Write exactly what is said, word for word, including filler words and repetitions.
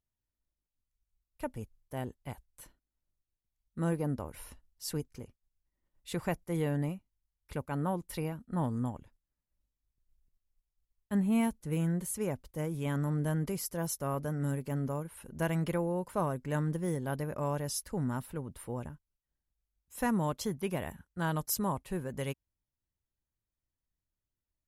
Kapitel ett. Mörgendorf, Switley. tjugosjätte juni, klockan tre noll noll. En het vind svepte genom den dystra staden Mörgendorf, där en grå och kvarglömd vilade vid Ares tomma flodfåra. Fem år tidigare, när något smarthuvud direkt